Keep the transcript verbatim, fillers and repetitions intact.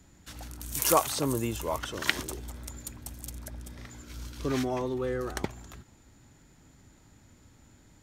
drop some of these rocks on you. Put them all the way around.